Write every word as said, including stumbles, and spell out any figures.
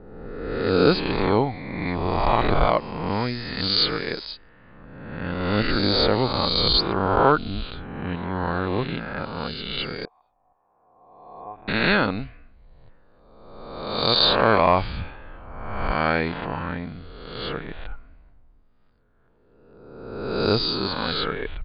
about circuits. And introduce several concepts that are important when you are looking at licensed circuits. And let's start off by drawing the circuit. This is my circuit.